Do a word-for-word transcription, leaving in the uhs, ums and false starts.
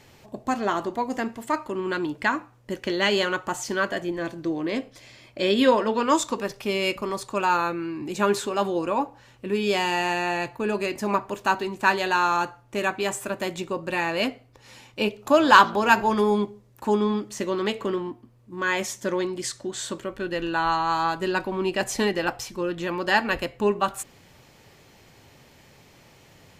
Ho parlato poco tempo fa con un'amica, perché lei è un'appassionata di Nardone, e io lo conosco perché conosco la, diciamo, il suo lavoro. Lui è quello che insomma ha portato in Italia la terapia strategico breve e collabora con un, con un secondo me, con un maestro indiscusso proprio della, della comunicazione e della psicologia moderna, che è Paul Batz.